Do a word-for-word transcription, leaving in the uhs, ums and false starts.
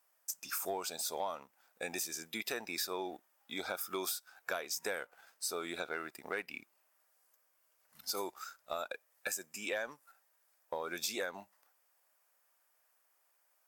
the force and so on. And this is a D twenty, so you have those guides there, so you have everything ready. So uh, as a D M or the G M,